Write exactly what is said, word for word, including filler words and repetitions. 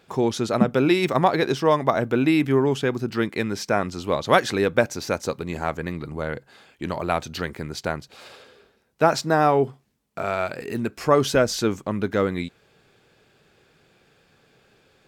courses, and I believe, I might get this wrong, but I believe you were also able to drink in the stands as well. So actually a better setup than you have in England, where you're not allowed to drink in the stands. That's now uh, in the process of undergoing a